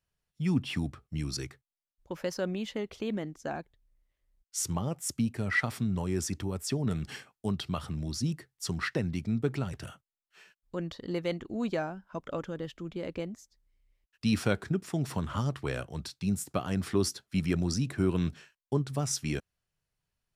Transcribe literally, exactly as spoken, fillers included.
YouTube Music. Professor Michel Clement sagt: Smart Speaker schaffen neue Situationen und machen Musik zum ständigen Begleiter. Und Levent Uja, Hauptautor der Studie, ergänzt: Die Verknüpfung von Hardware und Dienst beeinflusst, wie wir Musik hören und was wir